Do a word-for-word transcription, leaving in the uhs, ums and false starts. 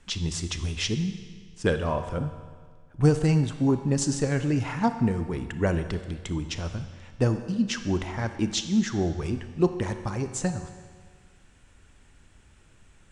In a situation, said Arthur, where things would necessarily have no weight relatively to each other, though each would have its usual weight looked at by itself.